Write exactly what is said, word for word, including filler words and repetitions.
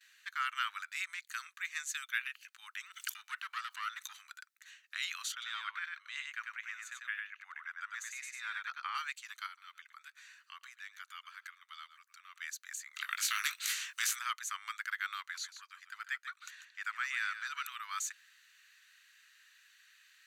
කාරණාවලදී මේ comprehensive credit reporting ඔබට බලපාන්නේ කොහොමද? ඇයි ඕස්ට්‍රේලියාවට මේ comprehensive credit reporting නැත්නම් මේ C C R එක ආවේ කියන කාරණාව පිළිබඳ අපි දැන් කතා බහ කරන්න බලාපොරොත්තු වෙනවා අපේ S B S English වැඩසටහනින්. මේ සඳහා අපි සම්බන්ධ කරගන්නවා අපේ සුපුරුදු හිතවතෙක්. ඒ තමයි මෙල්බන් නුවර වාසී